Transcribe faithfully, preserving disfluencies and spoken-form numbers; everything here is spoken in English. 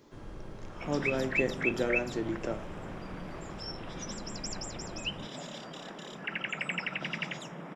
How do I get to Jalan Jelita?